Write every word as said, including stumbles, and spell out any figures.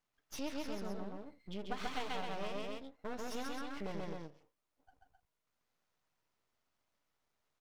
tire son nom du parallèle ancien fleuve.